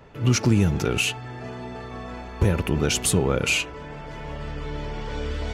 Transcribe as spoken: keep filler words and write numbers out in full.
dos clientes, perto das pessoas.